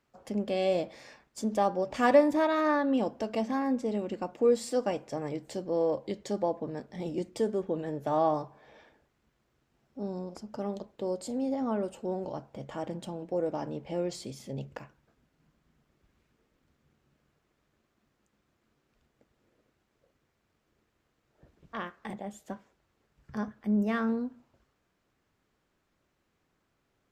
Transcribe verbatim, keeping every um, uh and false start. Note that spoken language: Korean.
같은 게 진짜 뭐 다른 사람이 어떻게 사는지를 우리가 볼 수가 있잖아. 유튜브, 유튜버 보면, 유튜브 보면서. 음, 그래서 그런 것도 취미생활로 좋은 것 같아. 다른 정보를 많이 배울 수 있으니까. 아, 알았어. 아, 안녕.